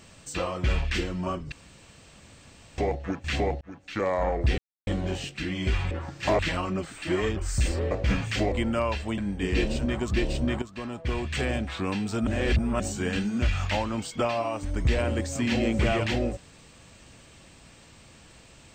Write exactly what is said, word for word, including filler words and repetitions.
It's all up in my fuck with fuck with y'all in the street. Counterfeits. I keep fucking off when ditch niggas, ditch niggas gonna throw tantrums and head in my sin on them stars. The galaxy ain't got room.